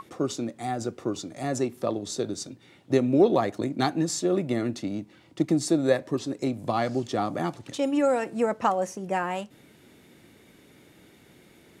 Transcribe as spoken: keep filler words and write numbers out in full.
person as a person, as a fellow citizen, they're more likely, not necessarily guaranteed, to consider that person a viable job applicant. Jim, you're a, you're a policy guy.